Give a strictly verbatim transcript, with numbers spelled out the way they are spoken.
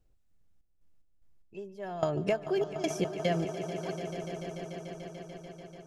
えじゃあ逆にですよ。じゃあ